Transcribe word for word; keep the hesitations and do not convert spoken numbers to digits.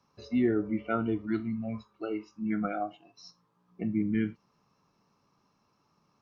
This year we found a really nice place near my office, and we moved